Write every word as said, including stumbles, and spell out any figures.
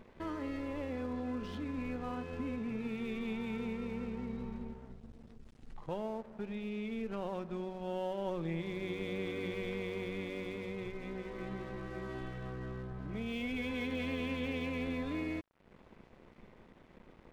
je uživati ko prirodu voli.